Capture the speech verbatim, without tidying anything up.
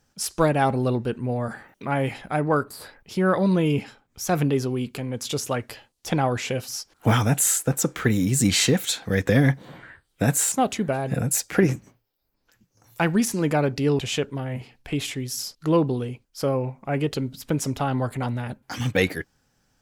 spread out a little bit more. I, I work here only seven days a week, and it's just like ten hour shifts. Wow, that's that's a pretty easy shift right there. That's it's not too bad. Yeah, that's pretty. I recently got a deal to ship my pastries globally, so I get to spend some time working on that. I'm a baker.